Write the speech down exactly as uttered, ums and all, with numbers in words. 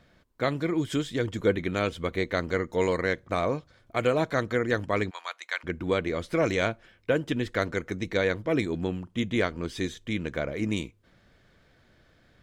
Kanker usus yang juga dikenal sebagai kanker kolorektal adalah kanker yang paling mematikan kedua di Australia dan jenis kanker ketiga yang paling umum didiagnosis di negara ini.